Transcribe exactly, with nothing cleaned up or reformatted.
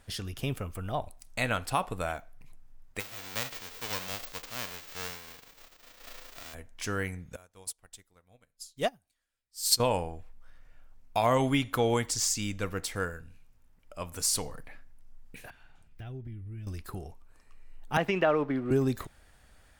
initially came from for Null. And on top of that, they had mentioned Thor multiple times during, uh, during the, those particular moments. Yeah. So, are we going to see the return of the sword? That would be really cool. I think that would be really cool.